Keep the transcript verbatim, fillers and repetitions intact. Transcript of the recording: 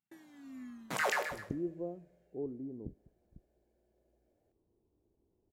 Viva o Linux!